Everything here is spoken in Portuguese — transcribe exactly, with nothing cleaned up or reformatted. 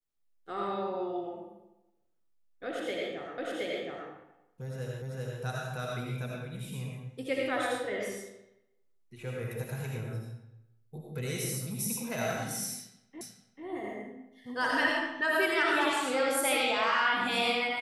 Oh, gostei então, gostei então. Pois é, pois é. Tá, tá bem, tá bem bonitinho. E o que que tu acha do preço? Deixa eu ver aqui, tá carregando. O preço, vinte e cinco reais. É. Lá- Meu, meu filho na Riachuelo, C e A, Renner.